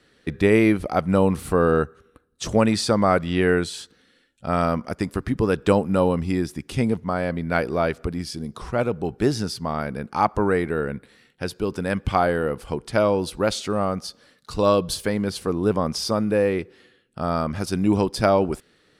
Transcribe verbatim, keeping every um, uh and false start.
Dave, I've known for twenty some odd years. Um, I think for people that don't know him, he is the king of Miami nightlife, but he's an incredible business mind and operator and has built an empire of hotels, restaurants, clubs, famous for Live on Sunday, um, has a new hotel with